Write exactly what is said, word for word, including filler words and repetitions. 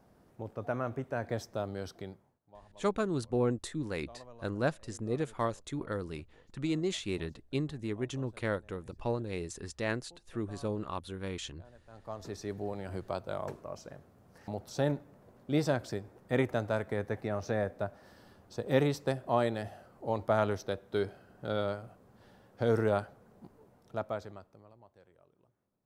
Mutta tämän pitää kestää myöskin. Chopin was born too late and left his native hearth too early to be initiated into the original character of the Polonaise as danced through his own observation. Kansisivuun ja hypätään altaaseen. Mutta sen lisäksi erittäin tärkeä tekijä on se, että se eristeaine on päällystetty höyryä läpäisemättömällä materiaalilla.